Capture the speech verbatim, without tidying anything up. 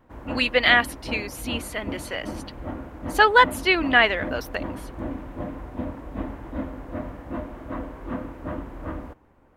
we've been asked to cease and desist. So let's do neither of those things.